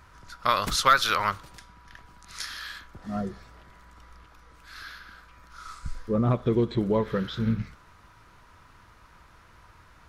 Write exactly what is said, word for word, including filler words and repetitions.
Uh oh, Swag's is on. Nice. We're gonna have to go to Warframe soon.